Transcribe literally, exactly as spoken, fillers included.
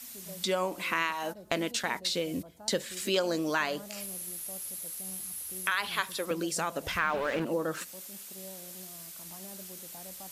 don't have an attraction to feeling like I have to release all the power in order